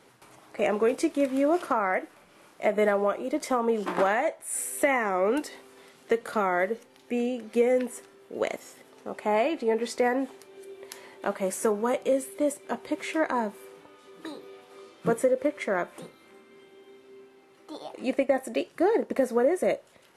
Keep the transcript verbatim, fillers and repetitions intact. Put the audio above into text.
Okay, I'm going to give you a card, and then I want you to tell me what sound the card begins with. Okay, do you understand? Okay, so what is this a picture of? What's it a picture of? Deer. You think that's a deer? Good, because what is it?